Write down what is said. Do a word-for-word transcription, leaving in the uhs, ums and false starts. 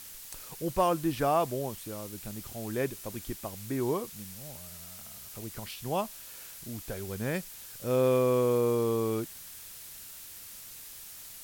On parle déjà, bon, c'est avec un écran O L E D fabriqué par B O E, mais non, un fabricant chinois ou taïwanais. Euh,